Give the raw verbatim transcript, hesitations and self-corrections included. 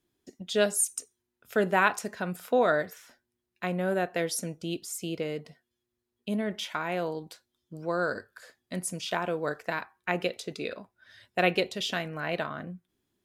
just for that to come forth, I know that there's some deep-seated inner child work and some shadow work that I get to do, that I get to shine light on.